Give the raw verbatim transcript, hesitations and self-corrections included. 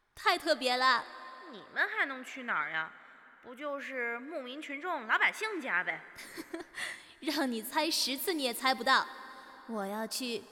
太特别了。你们还能去哪儿呀？不就是牧民群众老百姓家呗。让你猜十次你也猜不到，我要去